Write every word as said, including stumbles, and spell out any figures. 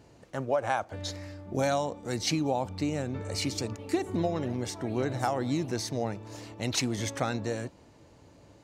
And what happens? Well, she walked in, she said, "Good morning, Mister Wood. How are you this morning?" And she was just trying to